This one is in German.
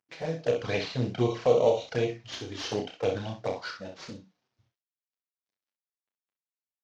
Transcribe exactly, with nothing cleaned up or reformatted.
Kalt erbrechen, Durchfall auftreten sowie Sodbrennen und Bauchschmerzen.